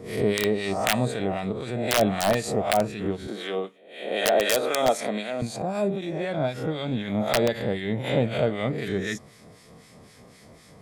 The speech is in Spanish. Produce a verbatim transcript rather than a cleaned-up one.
eh, estamos celebrando pues, el Día del Maestro, parce, yo, pues, yo, ella, ellas fueron las que me dijeron, ay, feliz Día del Maestro, weón, y yo nunca había caído en cuenta, weón, que yo